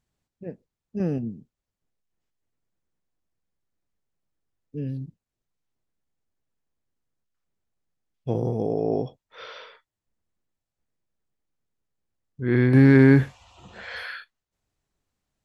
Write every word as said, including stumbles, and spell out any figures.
うん。うん。うん。おー。ええ